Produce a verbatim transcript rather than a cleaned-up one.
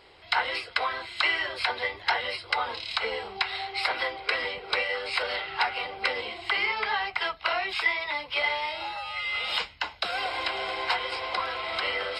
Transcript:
I just wanna feel something, I just wanna feel something really real so that I can really feel like a person again. I just wanna feel